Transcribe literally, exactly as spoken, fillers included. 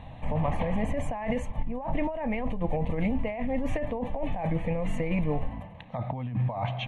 informações necessárias e o aprimoramento do controle interno e do setor contábil financeiro. A Coliparte